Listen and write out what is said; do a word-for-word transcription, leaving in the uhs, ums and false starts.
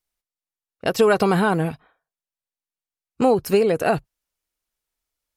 Jag tror att de är här nu. Motvilligt upp.